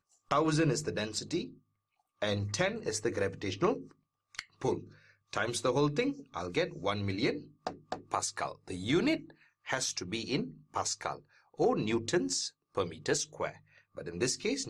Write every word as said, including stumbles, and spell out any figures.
thousand is the density, and ten is the gravitational pull. Times the whole thing, I'll get one million Pascal. The unit has to be in Pascal or newtons per meter square. But in this case,